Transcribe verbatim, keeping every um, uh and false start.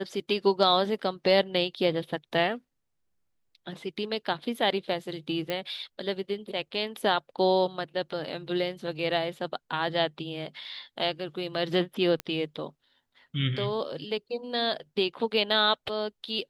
City को गांव से कंपेयर नहीं किया जा सकता है। सिटी में काफी सारी फैसिलिटीज हैं, मतलब विद इन सेकेंड्स आपको मतलब एम्बुलेंस वगैरह ये सब आ जाती हैं अगर कोई इमरजेंसी होती है तो। हम्म हम्म। तो लेकिन अ, देखोगे ना आप अ, कि